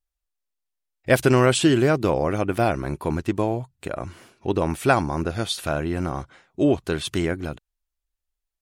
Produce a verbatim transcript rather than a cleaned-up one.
Efter några kyliga dagar hade värmen kommit tillbaka och de flammande höstfärgerna återspeglade